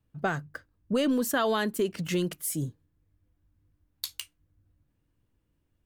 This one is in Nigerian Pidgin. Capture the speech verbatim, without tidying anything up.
back wey Musa wan take drink tea.